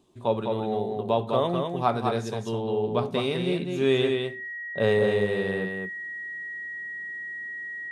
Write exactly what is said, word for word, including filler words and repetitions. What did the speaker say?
cobre no, no balcão, empurrar na direção do bartender e dizer. É,